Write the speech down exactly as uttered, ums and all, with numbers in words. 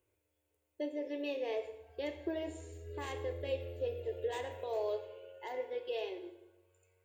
Within a minute, the police had deflated the bladder bowl out of the game.